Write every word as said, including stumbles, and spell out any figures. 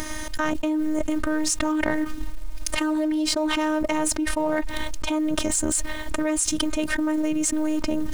I am the Emperor's daughter. Tell him he shall have, as before, ten kisses. The rest he can take from my ladies in waiting.